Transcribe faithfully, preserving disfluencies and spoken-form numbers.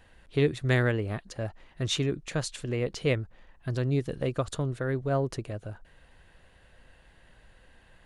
He looked merrily at her, and she looked trustfully at him, and I knew that they got on very well together.